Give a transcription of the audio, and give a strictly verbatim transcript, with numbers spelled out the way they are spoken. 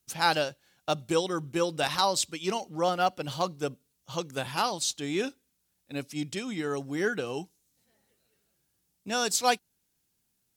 had a, a builder build the house, but you don't run up and hug the hug the house, do you? And if you do, you're a weirdo. No, it's like